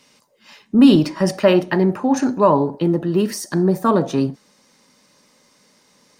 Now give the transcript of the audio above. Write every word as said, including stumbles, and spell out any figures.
Mead has played an important role in the beliefs and mythology.